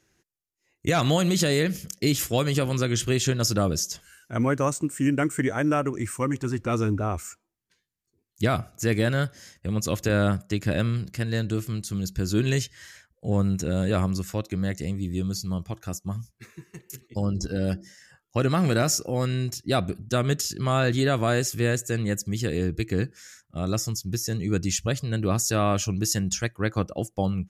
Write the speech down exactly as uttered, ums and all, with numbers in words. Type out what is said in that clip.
Ja, moin Michael, ich freue mich auf unser Gespräch, schön, dass du da bist. Ja, moin Thorsten, vielen Dank für die Einladung, ich freue mich, dass ich da sein darf. Ja, sehr gerne, wir haben uns auf der D K M kennenlernen dürfen, zumindest persönlich und äh, ja, haben sofort gemerkt, irgendwie wir müssen mal einen Podcast machen und äh, heute machen wir das und ja, damit mal jeder weiß, wer ist denn jetzt Michael Bickel, äh, lass uns ein bisschen über dich sprechen, denn du hast ja schon ein bisschen Track Record aufbauen